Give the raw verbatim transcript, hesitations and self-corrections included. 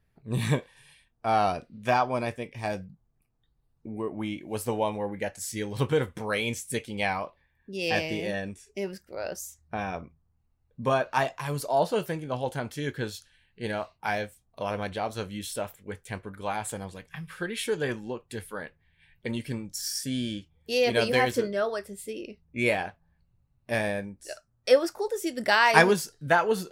uh, that one I think had we was the one where we got to see a little bit of brain sticking out. Yeah, at the end. It was gross. Um, but I I was also thinking the whole time too, because you know I've a lot of my jobs I've used stuff with tempered glass, and I was like, I'm pretty sure they look different, and you can see. Yeah, you know, but you have to a, know what to see. Yeah, and it was cool to see the guy. I was that was